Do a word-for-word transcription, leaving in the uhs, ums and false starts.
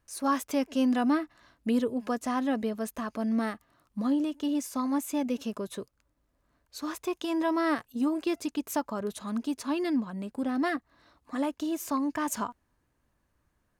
स्वास्थ्य केन्द्रमा मेरो उपचार र व्यवस्थापनमा मैले केही समस्या देखेको छु। स्वास्थ्य केन्द्रमा योग्य चिकित्सकहरू छन् कि छैनन् भन्ने कुरामा मलाई केही शङ्का छ।